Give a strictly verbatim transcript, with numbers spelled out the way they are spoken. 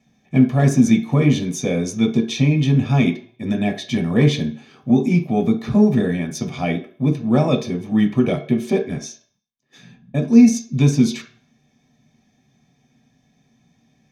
And Price's equation says that the change in height in the next generation will equal the covariance of height with relative reproductive fitness. At least this is true.